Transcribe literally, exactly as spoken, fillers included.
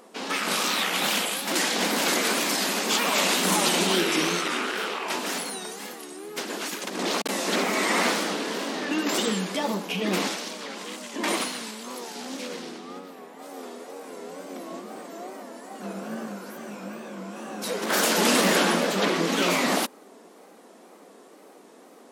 Blue team double kill.